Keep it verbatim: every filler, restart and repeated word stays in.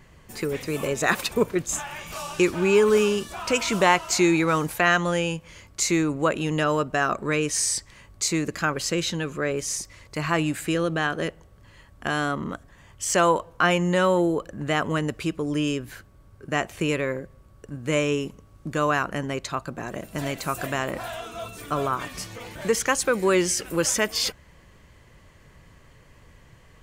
Two or three days afterwards. It really takes you back to your own family, to what you know about race, to the conversation of race, to how you feel about it. Um, so I know that when the people leave that theater, they go out and they talk about it, and they talk about it a lot. The Scottsboro Boys was such